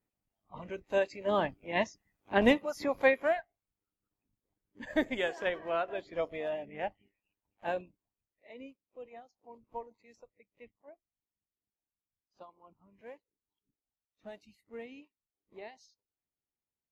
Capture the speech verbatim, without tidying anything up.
one hundred thirty-nine, yes. And then what's your favourite? Yeah, same one. That should not be there, yeah. Um, anybody else want to volunteer something different? Psalm one hundred? twenty-three? Yes.